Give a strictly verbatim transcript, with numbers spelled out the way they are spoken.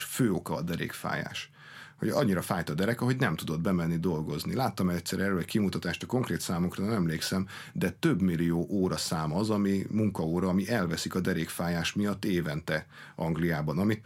fő oka a derékfájás. Hogy annyira fájt a dereka, hogy nem tudott bemenni dolgozni. Láttam egyszer erről egy kimutatást, a konkrét számokra nem emlékszem, de több millió óra szám az, ami munkaóra, ami elveszik a derékfájás miatt évente Angliában, amit